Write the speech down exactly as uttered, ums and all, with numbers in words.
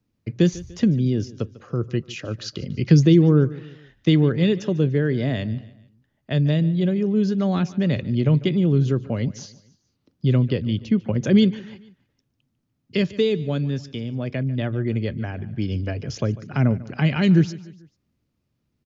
Like this to me is the perfect Sharks game because they were they were in it till the very end, and then you know you lose in the last minute and you don't get any loser points, you don't get any two points. I mean, if they had won this game, like I'm never gonna get mad at beating Vegas. Like I don't, I, I understand.